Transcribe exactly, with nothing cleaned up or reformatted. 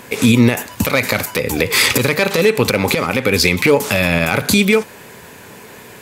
in tre cartelle. Le tre cartelle potremmo chiamarle per esempio eh, archivio,